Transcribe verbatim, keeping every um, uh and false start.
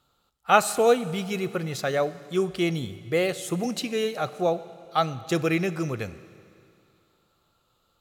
आश्रय बिगिरिफोरनि सायाव इउ के नि बे सुबुंथि गैयै आखुआव आं जोबोरैनो गोमोदों!